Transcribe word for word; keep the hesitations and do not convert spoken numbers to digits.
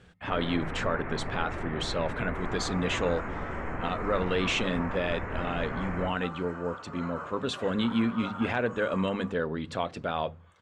how you've charted this path for yourself, kind of with this initial uh, revelation that uh, you wanted your work to be more purposeful. And you you you, you had a, a moment there where you talked about